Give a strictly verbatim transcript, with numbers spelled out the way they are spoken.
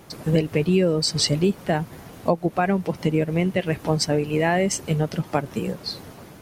del período socialista ocuparon posteriormente responsabilidades en otros partidos.